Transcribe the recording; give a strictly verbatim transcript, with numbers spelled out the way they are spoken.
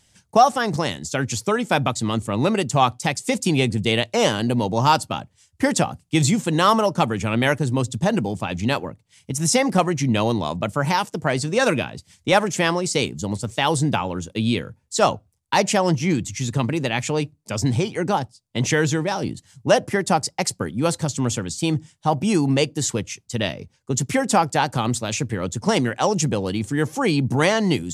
Qualifying plans start at just thirty-five bucks a month for unlimited talk, text, fifteen gigs of data, and a mobile hotspot. Pure Talk gives you phenomenal coverage on America's most dependable five G network. It's the same coverage you know and love, but for half the price of the other guys. The average family saves almost one thousand dollars a year. So I challenge you to choose a company that actually doesn't hate your guts and shares your values. Let Pure Talk's expert U S customer service team help you make the switch today. Go to puretalk.com slash Shapiro to claim your eligibility for your free brand new